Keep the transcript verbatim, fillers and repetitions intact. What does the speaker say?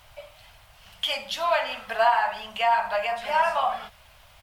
Che giovani bravi in gamba che abbiamo.